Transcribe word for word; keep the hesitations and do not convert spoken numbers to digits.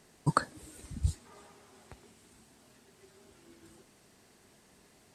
book